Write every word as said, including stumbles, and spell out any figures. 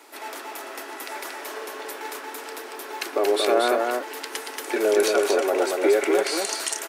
Vamos a finalizar de formar las piernas.